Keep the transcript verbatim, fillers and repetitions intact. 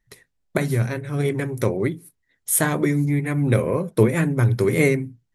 Bây giờ anh hơn em năm tuổi. Sao bao nhiêu năm nữa tuổi anh bằng tuổi em?